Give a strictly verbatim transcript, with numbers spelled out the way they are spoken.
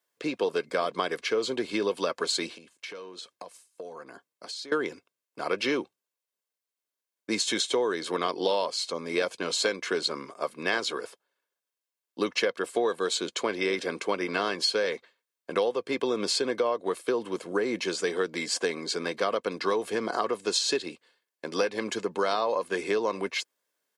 people that God might have chosen to heal of leprosy, he chose a foreigner, a Syrian, not a Jew. These two stories were not lost on the ethnocentrism of Nazareth. Luke chapter four, verses twenty-eight and twenty-nine say, "And all the people in the synagogue were filled with rage as they heard these things, and they got up and drove him out of the city, and led him to the brow of the hill on which